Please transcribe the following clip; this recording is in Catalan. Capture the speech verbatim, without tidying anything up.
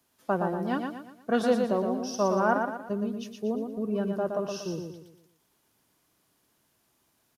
L'espadanya presenta un sol arc de mig punt orientat al sud.